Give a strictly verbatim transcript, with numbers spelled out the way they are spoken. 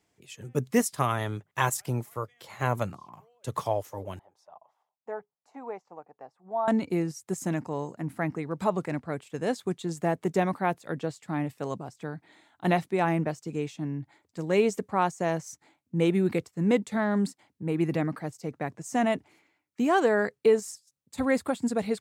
but this time asking for Kavanaugh to call for one himself. There are two ways to look at this. One is the cynical and frankly Republican approach to this, which is that the Democrats are just trying to filibuster. An F B I investigation delays the process. Maybe we get to the midterms. Maybe the Democrats take back the Senate. The other is to raise questions about his